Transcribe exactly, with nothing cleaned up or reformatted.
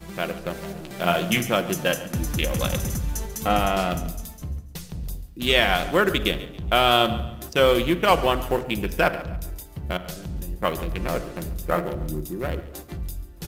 kind of stuff. Uh, Utah did that to U C L A. Um, yeah, where to begin? Um, so Utah won fourteen to seven. Uh, you're probably thinking, no, it's kind of a struggle. You would be right.